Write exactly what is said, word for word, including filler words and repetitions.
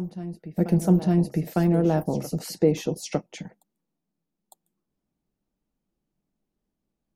There can sometimes be finer levels of spatial structure.